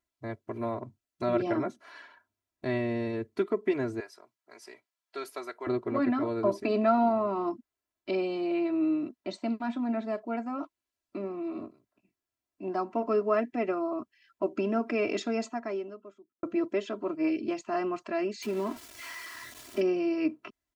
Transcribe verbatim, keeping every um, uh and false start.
eh, por no, no abarcar Ya. más. Eh, ¿tú qué opinas de eso en sí? ¿Tú estás de acuerdo con lo que Bueno, acabo de decir? opino, em, estoy más o menos de acuerdo, mm, da un poco igual, pero opino que eso ya está cayendo por su propio peso, porque ya está demostradísimo, eh,